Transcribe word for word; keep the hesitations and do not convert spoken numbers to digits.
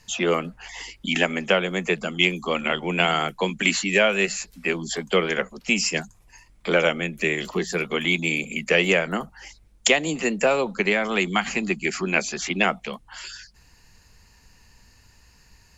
y lamentablemente también con algunas complicidades de un sector de la justicia, claramente el juez Ercolini y Taiano, que han intentado crear la imagen de que fue un asesinato.